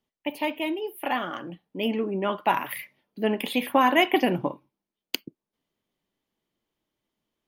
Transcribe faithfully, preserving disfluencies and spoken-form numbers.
Petai gen i frân neu lwynog bach, byddwn yn gallu chwarae gyda nhw.